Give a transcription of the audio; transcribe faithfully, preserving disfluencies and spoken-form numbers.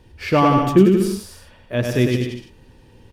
Sean Toots, S H